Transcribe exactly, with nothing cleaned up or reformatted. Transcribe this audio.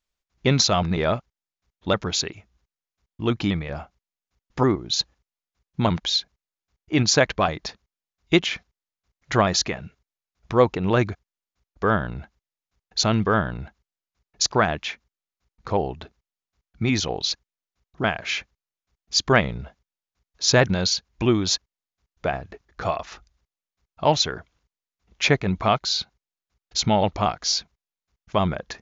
insomnia, leprosy, leukemia, bruise, mumps, insect bite, itch, dry skin, broken leg, burn, sunburn, scratch, cold, measles, rash, sprain, sadness, blues, bad cough, ulcer, chicken pox, smallpox, vomit.